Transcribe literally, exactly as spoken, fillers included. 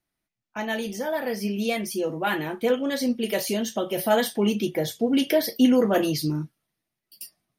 Analitzar la resiliència urbana té algunes implicacions pel que fa a les polítiques públiques i l'urbanisme.